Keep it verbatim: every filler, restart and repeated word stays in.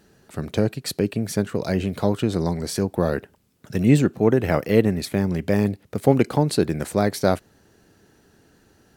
from Turkic-speaking Central Asian cultures along the Silk Road. The news reported how Ed and his family band performed a concert in the Flagstaff